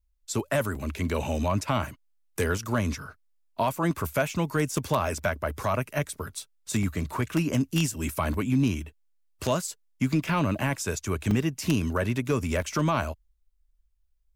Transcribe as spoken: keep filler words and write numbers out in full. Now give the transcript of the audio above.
so everyone can go home on time. There's Grainger, offering professional-grade supplies backed by product experts so you can quickly and easily find what you need. Plus, you can count on access to a committed team ready to go the extra mile